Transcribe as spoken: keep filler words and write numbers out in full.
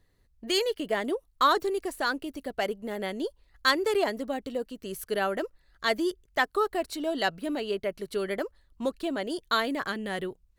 దీనికిగాను ఆధునిక సాంకేతిక పరిజ్ఞానాన్ని అందరి అందుబాటులోకి తీసుకురావడం, అదీ తక్కువ ఖర్చులో లభ్యం అయ్యేటట్లు చూడడం ముఖ్యమని ఆయన అన్నారు.